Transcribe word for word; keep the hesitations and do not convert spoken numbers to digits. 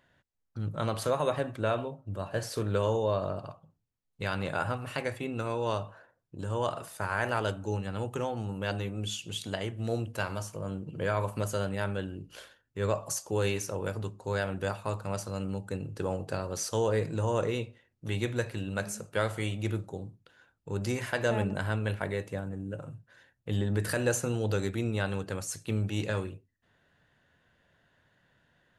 انا بصراحة بحب لعبه، بحسه اللي هو يعني اهم حاجة فيه ان هو اللي هو فعال على الجون. يعني ممكن هو م- يعني مش مش لعيب ممتع مثلا بيعرف مثلا يعمل يرقص كويس او ياخد الكورة يعمل بيها حركة مثلا ممكن تبقى ممتعة، بس هو ايه اللي هو ايه بيجيب لك مم. المكسب، بيعرف يجيب الجون. ودي حاجة من فعلا. اهم الحاجات يعني اللي, اللي بتخلي اصلا المدربين يعني متمسكين بيه قوي.